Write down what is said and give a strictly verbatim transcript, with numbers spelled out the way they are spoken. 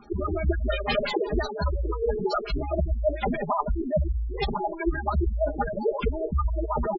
Every heart, every heart,